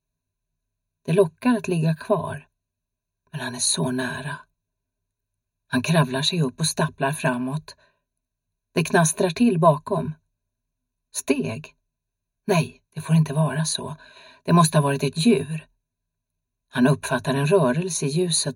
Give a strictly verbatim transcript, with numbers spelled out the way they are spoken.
Det lockar att ligga kvar, men han är så nära. Han kravlar sig upp och stapplar framåt. Det knastrar till bakom. Steg? Nej, det får inte vara så. Det måste ha varit ett djur. Han uppfattar en rörelse i ljuset